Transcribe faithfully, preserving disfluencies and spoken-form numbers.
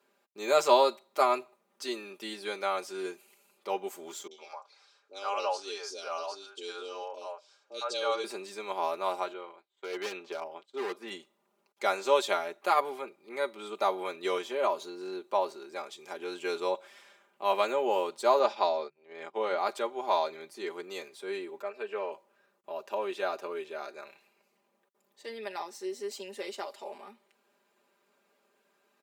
你那时候当进第一志愿当然是都不服输嘛，然后老师也是啊，老师觉得说哦，他教的成绩这么好，那他就随便教。就是我自己感受起来，大部分应该不是说大部分，有些老师是抱持这样的心态，就是觉得说，哦，反正我教的好，你们也会啊；教不好，你们自己也会念，所以我干脆就哦偷一下，偷一下这样。所以你们老师是薪水小偷吗？